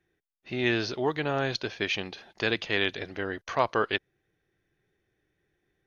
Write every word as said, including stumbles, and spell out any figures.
He is organized, efficient, dedicated and very proper in